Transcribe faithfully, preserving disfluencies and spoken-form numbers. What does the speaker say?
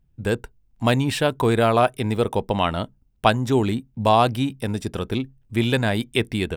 Dutt, Manisha Koirala എന്നിവർക്കൊപ്പമാണ് Pancholi, baggy എന്ന ചിത്രത്തിൽ വില്ലനായി എത്തിയത്.